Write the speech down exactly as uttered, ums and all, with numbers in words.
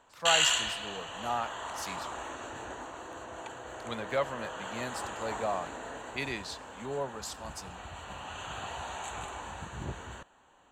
Christ is Lord, not Caesar. When the government begins to play God, it is your responsibility